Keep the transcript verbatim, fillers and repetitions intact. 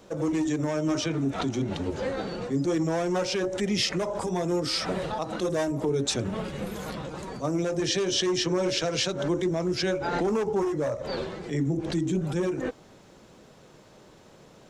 বলি যে নয় মাসের মুক্তিযুদ্ধ, কিন্তু এই নয় মাসে তিরিশ লক্ষ মানুষ আত্মদান করেছেন। বাংলাদেশের সেই সময়ের সাড়ে সাত কোটি মানুষের কোনো পরিবার এই মুক্তিযুদ্ধের